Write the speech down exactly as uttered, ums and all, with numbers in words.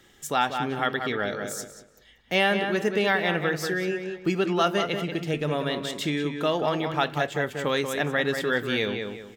slash Moon Harbor Heroes. And with it being our anniversary, we would love it if you could take a moment to go on your podcatcher of choice and write us a review.